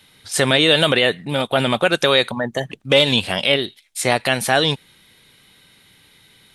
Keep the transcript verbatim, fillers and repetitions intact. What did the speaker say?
Se me ha ido el nombre, ya me- cuando me acuerdo te voy a comentar. Bellingham, él se ha cansado